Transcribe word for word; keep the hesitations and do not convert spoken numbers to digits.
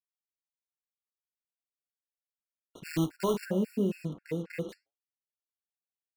Tôi thấy thì